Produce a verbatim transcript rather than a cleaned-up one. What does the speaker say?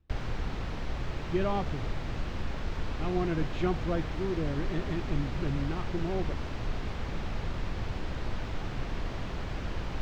Get off of it. I wanted to jump right through there and, and, and knock him over.